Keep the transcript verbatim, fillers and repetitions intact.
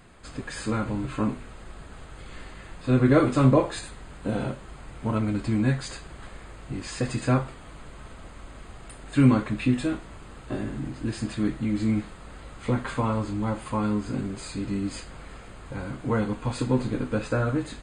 Stick slab on the front. So there we go, it's unboxed. Uh, what I'm going to do next is set it up through my computer and listen to it using FLAC files and WAV files and C Ds uh, wherever possible to get the best out of it.